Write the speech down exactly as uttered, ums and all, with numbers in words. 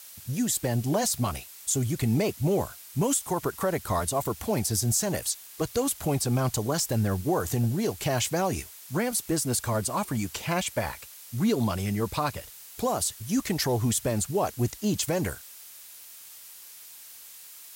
You spend less money, so you can make more. Most corporate credit cards offer points as incentives, but those points amount to less than their worth in real cash value. Ramps Business Cards offer you cash back, real money in your pocket. Plus, you control who spends what with each vendor.